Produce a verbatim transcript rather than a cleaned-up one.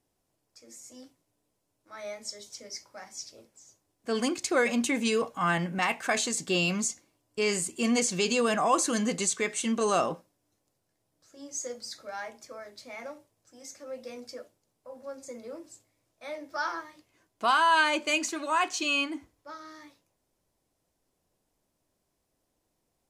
to see my answers to his questions. The link to our interview on Matt Crushes Games is in this video and also in the description below. Please subscribe to our channel. Please come again to Old Ones and New Ones. And bye. Bye. Thanks for watching. Bye.